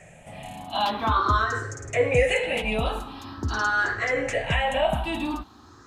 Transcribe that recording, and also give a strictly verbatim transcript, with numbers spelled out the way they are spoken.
uh, dramas and music videos, uh, and I love to do